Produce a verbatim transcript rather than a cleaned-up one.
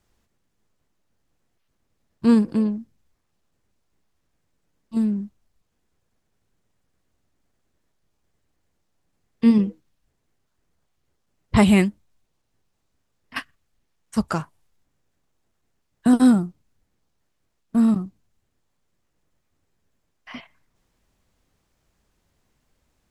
うんうん。うん。うん。大変。そっか。うん。うん。